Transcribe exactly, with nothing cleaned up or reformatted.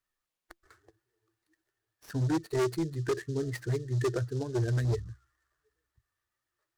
Son but est l'étude du patrimoine historique du département de la Mayenne.